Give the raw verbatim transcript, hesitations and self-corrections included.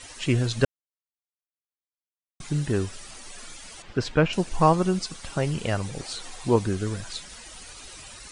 she has done and do. The special providence of tiny animals will do the rest.